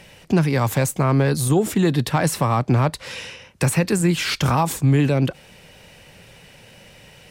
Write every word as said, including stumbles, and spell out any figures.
nach ihrer Festnahme so viele Details verraten hat, das hätte sich strafmildernd